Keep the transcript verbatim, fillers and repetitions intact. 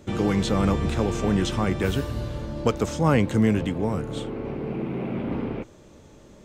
goings on out in California's high desert, but the flying community was.